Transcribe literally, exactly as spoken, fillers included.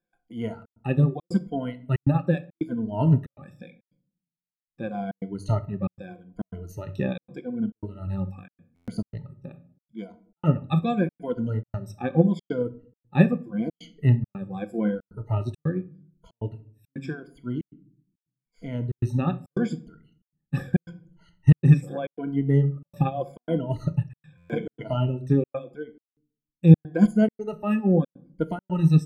Yeah. I, there was a point, like not that even long ago, I think, that I was talking about that and I was like, yeah, I don't think I'm going to build it on Alpine or something like that. Yeah. I don't know. I've gone back and forth a million times. I almost showed, I have a branch in my Livewire repository called Future three, and it is not version three. It's like when you name a file final, final two, file three. And that's not even the final one. The final one is a